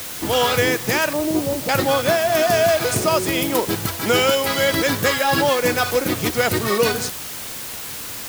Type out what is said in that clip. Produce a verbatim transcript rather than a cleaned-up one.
Por eterno ninguém quer morrer sozinho. Não me tentei a morena porque tu é flores.